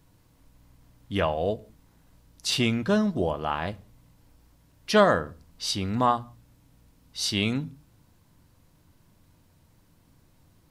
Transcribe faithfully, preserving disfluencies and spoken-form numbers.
有，请跟我来。这儿行吗？行。